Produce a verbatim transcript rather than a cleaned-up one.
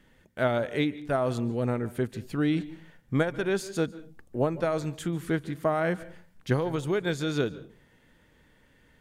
uh, eight thousand one hundred fifty-three. Methodists at one thousand two hundred fifty-five. Jehovah's Witnesses at